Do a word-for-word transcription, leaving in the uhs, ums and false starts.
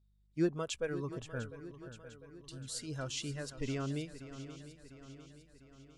You had much better look at her. Do you see how she has pity on me?